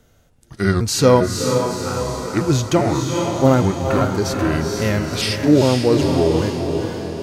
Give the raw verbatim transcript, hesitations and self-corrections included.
And so, it was dawn when I went and got this game, and a storm was rolling.